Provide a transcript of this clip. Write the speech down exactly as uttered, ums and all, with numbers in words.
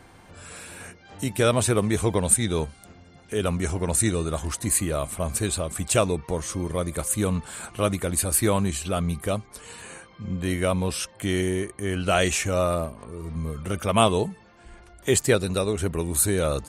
y que además era un viejo conocido, era un viejo conocido de la justicia francesa, fichado por su radicación, radicalización islámica. Digamos que el Daesh ha reclamado este atentado que se produce a